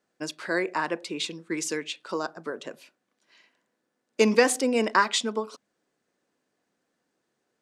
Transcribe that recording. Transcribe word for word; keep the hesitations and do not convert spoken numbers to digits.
as Prairie Adaptation Research Collaborative. Investing in actionable